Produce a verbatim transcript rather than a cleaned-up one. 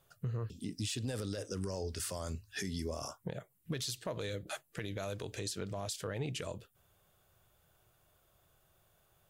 Mm-hmm. You, you should never let the role define who you are. Yeah, which is probably a, a pretty valuable piece of advice for any job.